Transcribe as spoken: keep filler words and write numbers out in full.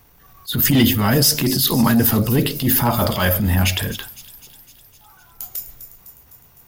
Soviel ich weiß, geht es um eine Fabrik, die Fahrradreifen herstellt.